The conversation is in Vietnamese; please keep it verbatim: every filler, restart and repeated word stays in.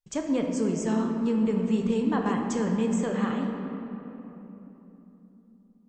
Chấp nhận rủi ro nhưng đừng vì thế mà bạn trở nên sợ hãi.